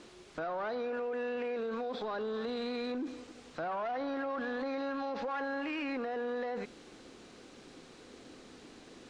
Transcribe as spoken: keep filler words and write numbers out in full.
فويل للمصلين فويل للمصلين الذين